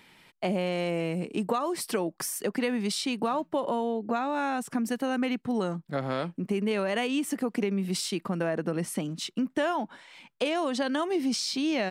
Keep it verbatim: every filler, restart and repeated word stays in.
É, igual os Strokes. Eu queria me vestir igual, igual as camisetas da Amélie Poulain. Uhum. Entendeu? Era isso que eu queria me vestir quando eu era adolescente. Então, eu já não me vestia